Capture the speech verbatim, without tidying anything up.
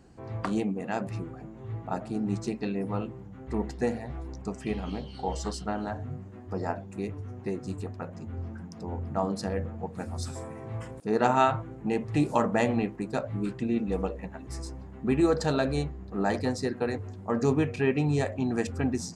ये मेरा व्यू है। बाकी नीचे के लेवल टूटते हैं तो फिर हमें कॉशियस रहना है बाजार के तेजी के प्रति, तो डाउन साइड ओपन हो सकते हैं। तो ये रहा निफ्टी और बैंक निफ्टी का वीकली लेवल एनालिसिस। वीडियो अच्छा लगे तो लाइक एंड शेयर करें, और जो भी ट्रेडिंग या इन्वेस्टमेंट